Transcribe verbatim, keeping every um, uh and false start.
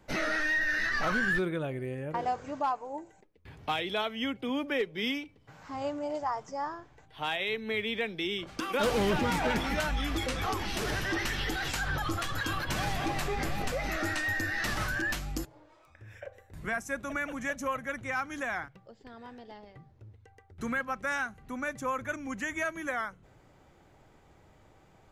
अभी बुजुर्ग लग रही है यार। I love you Babu. I love you to baby. हाय मेरे राजा। हाय मेरी रंडी। वैसे तुम्हें मुझे छोड़कर क्या मिला है? उसामा मिला है। तुम्हें पता है तुम्हें छोड़कर मुझे क्या मिला?